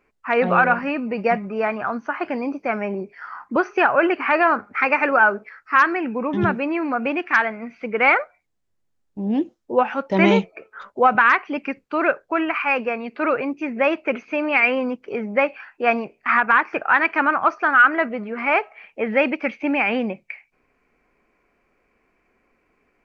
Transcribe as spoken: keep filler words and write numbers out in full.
هيبقى ايوه. رهيب بجد، يعني انصحك ان انت تعمليه. بصي هقول لك حاجه حاجه حلوه قوي. هعمل جروب ما امم. بيني وما بينك على الانستجرام، امم. واحط تمام. لك وابعت لك الطرق، كل حاجه يعني طرق انت ازاي ترسمي عينك ازاي. يعني هبعت لك انا كمان اصلا عامله فيديوهات ازاي بترسمي عينك.